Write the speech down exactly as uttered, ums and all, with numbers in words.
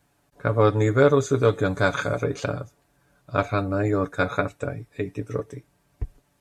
Cafodd nifer o swyddogion carchar eu lladd a rhannau o'r carchardai eu difrodi.